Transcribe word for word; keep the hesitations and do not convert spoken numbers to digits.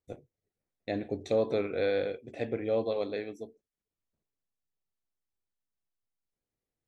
يعني كنت شاطر، آه، بتحب الرياضة ولا ايه بالظبط؟